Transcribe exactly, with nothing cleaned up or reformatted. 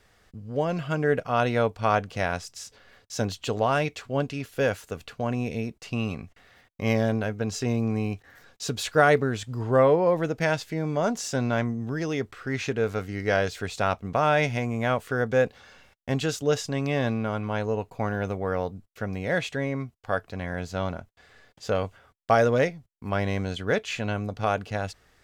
one hundred audio podcasts since July twenty-fifth of twenty eighteen. And I've been seeing the subscribers grow over the past few months, and I'm really appreciative of you guys for stopping by, hanging out for a bit, and just listening in on my little corner of the world from the Airstream, parked in Arizona. So, by the way, my name is Rich, and I'm the podcast